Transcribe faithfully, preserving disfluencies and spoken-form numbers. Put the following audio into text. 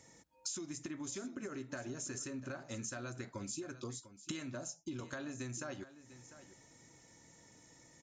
Su distribución prioritaria se centra en salas de conciertos, tiendas y locales de ensayo.